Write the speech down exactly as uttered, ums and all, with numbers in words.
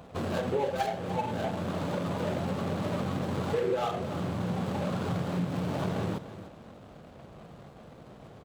and go back and come back. There we go.